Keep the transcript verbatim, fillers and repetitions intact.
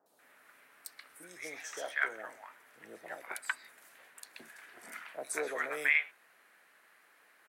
Ephesians chapter one in your Bibles. That's where the main